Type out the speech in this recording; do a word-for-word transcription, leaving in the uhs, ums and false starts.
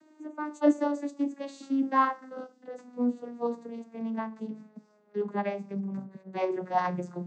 Să faceți rău, să știți că și dacă răspunsul vostru este negativ, lucrarea este bună, pentru că ai descoperit